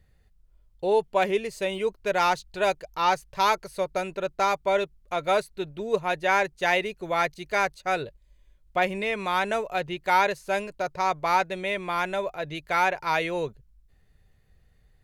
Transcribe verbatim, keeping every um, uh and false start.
ओ पहिल संयुक्त राष्ट्रक आस्थाक स्वतन्त्रता पर अगस्त दू हजार चारिक वाचिका छल, पहिने मानव अधिकार सङ्घ तथा बादमे मानव अधिकार आयोग।